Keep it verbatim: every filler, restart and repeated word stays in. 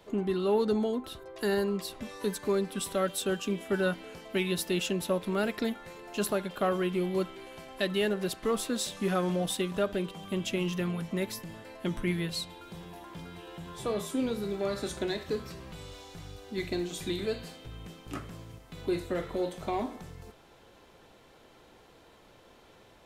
below the mode, and it's going to start searching for the radio stations automatically, just like a car radio would. At the end of this process, you have them all saved up and can change them with next and previous. So as soon as the device is connected, you can just leave it, wait for a call to come,